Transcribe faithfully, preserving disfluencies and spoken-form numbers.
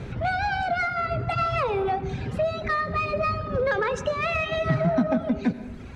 Meron, meron, sikaw pa lang namaste.